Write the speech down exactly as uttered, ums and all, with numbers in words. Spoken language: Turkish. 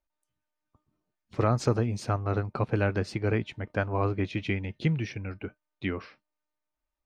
Fransa'da insanların kafelerde sigara içmekten vazgeçeceğini kim düşünürdü, diyor.